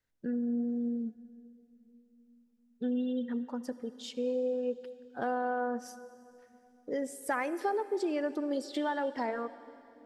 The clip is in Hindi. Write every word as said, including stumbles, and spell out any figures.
हम्म, हम्म, हम कौन सा पूछे? साइंस वाला पूछे, ये तो तुम हिस्ट्री वाला उठाए हो।